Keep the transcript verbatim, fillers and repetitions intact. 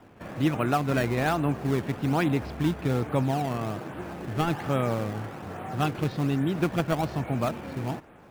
Livre L'Art de la Guerre, donc où effectivement il explique euh, comment euh, vaincre, euh, vaincre son ennemi, de préférence sans combattre souvent.